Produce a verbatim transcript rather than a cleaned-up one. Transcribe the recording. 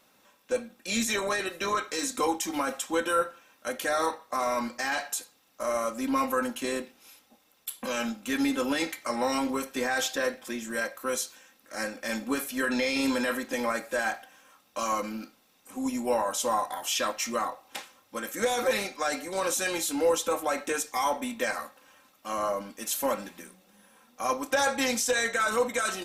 The easier way to do it is go to my Twitter account um, at uh, the Mount Vernon Kid, and give me the link along with the hashtag Please React Chris, and and with your name and everything like that, um, who you are, so I'll, I'll shout you out. But if you have any, like, you want to send me some more stuff like this, I'll be down. Um, it's fun to do. Uh, with that being said, guys, hope you guys enjoyed.